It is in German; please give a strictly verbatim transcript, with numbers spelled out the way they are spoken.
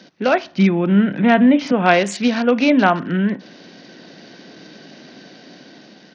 Leuchtdioden werden nicht so heiß wie Halogenlampen.